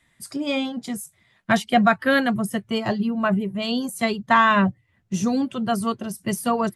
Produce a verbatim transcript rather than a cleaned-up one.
os clientes. Acho que é bacana você ter ali uma vivência e estar junto das outras pessoas.